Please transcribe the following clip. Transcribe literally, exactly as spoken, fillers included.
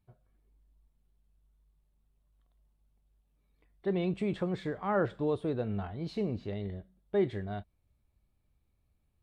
这名据称是二十多岁的男性嫌疑人被指呢